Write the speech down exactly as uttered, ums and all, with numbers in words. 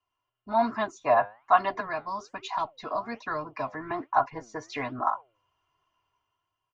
Montpensier funded the rebels which helped to overthrow the government of his sister-in-law.